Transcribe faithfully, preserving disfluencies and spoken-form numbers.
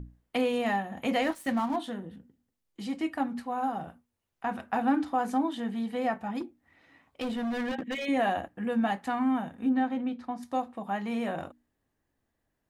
Et, euh, et d'ailleurs, c'est marrant, je, je- j'étais comme toi, euh, à, à vingt-trois ans, je vivais à Paris et je me levais euh, le matin, euh, une heure et demie de transport pour aller euh,